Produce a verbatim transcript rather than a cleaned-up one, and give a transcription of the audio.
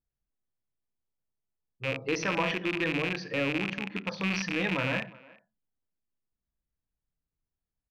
Não, esse A Morte dos Demônios é o último que passou no cinema, né?